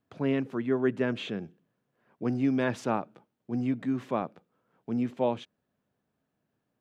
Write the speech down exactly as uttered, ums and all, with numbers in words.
plan for your redemption when you mess up, when you goof up, when you fall short.